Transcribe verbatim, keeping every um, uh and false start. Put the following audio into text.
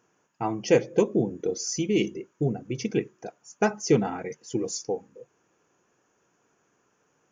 A un certo punto si vede una bicicletta stazionare sullo sfondo.